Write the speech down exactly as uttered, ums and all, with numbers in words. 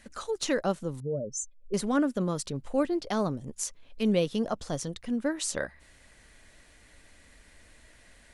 The culture of the voice is one of the most important elements in making a pleasant converser.